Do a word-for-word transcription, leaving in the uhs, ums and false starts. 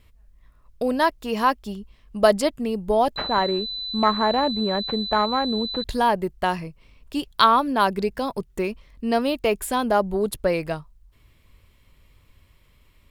ਉਨ੍ਹਾਂ ਕਿਹਾ ਕਿ ਬਜਟ ਨੇ ਬਹੁਤ ਸਾਰੇ ਮਾਹਰਾਂ ਦੀਆਂ ਚਿੰਤਾਵਾਂ ਨੂੰ ਝੁਠਲਾ ਦਿੱਤਾ ਹੈ ਕਿ ਆਮ ਨਾਗਰਿਕਾਂ ਉੱਤੇ ਨਵੇਂ ਟੈਕਸਾਂ ਦਾ ਬੋਝ ਪਏਗਾ।